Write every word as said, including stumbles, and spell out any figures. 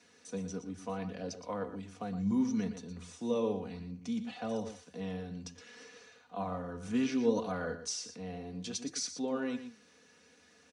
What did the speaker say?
things that we find as art. We find movement and flow and deep health and our visual arts and just exploring